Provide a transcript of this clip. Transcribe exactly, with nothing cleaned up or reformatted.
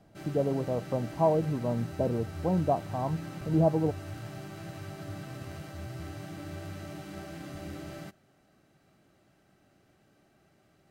together with our friend Khalid, who runs better explained dot com, and we have a little